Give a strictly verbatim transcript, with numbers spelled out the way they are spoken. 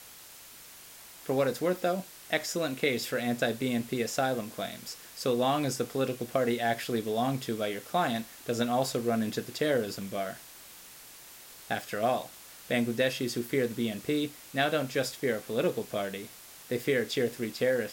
For what it's worth, though, excellent case for anti-B N P asylum claims, so long as the political party actually belonged to by your client doesn't also run into the terrorism bar. After all, Bangladeshis who fear the B N P now don't just fear a political party, they fear a Tier three terrorist